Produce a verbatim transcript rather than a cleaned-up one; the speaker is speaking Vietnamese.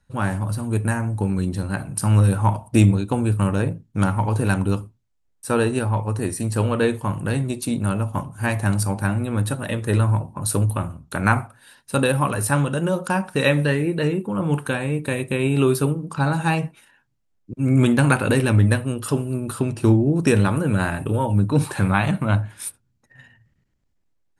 ngoài họ sang Việt Nam của mình chẳng hạn, xong rồi họ tìm một cái công việc nào đấy mà họ có thể làm được, sau đấy thì họ có thể sinh sống ở đây khoảng đấy như chị nói là khoảng hai tháng sáu tháng, nhưng mà chắc là em thấy là họ khoảng sống khoảng cả năm, sau đấy họ lại sang một đất nước khác, thì em thấy đấy cũng là một cái cái cái lối sống khá là hay. Mình đang đặt ở đây là mình đang không không thiếu tiền lắm rồi mà, đúng không, mình cũng thoải mái mà.